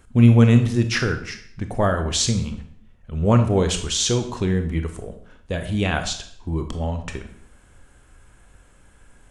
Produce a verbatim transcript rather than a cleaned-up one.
When he went into the church, the choir was singing, and one voice was so clear and beautiful that he asked who it belonged to.